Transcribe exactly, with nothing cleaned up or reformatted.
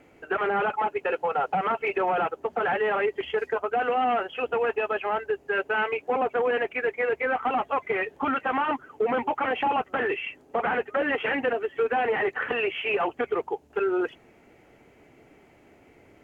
الزمن هذاك ما في تليفونات، ما في جوالات. اتصل عليه رئيس الشركه فقال له اه شو سويت يا باشمهندس سامي؟ والله سوينا كذا كذا كذا. خلاص اوكي كله تمام ومن بكره ان شاء الله تبلش. طبعا تبلش عندنا في السودان يعني تخلي الشيء او تتركه في